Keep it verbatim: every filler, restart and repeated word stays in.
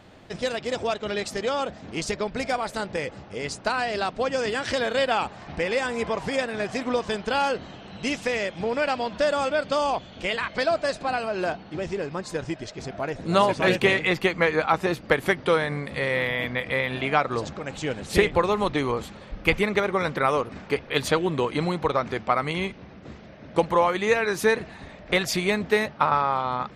Izquierda quiere jugar con el exterior y se complica bastante. Está el apoyo de Ángel Herrera. Pelean y porfían en el círculo central. Dice Munuera Montero, Alberto, que la pelota es para el... Iba a decir el Manchester City, es que se parece. No, se parece. es que es que me haces perfecto en, en, en ligarlo. Esas conexiones. Sí, sí, por dos motivos. Que tienen que ver con el entrenador. Que el segundo, y es muy importante, para mí, con probabilidades de ser el siguiente a,